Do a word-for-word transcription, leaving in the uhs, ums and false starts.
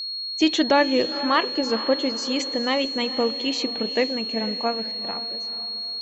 Ці чудові хмарки захочуть з'їсти навіть найпалкіші противники ранкових трапез.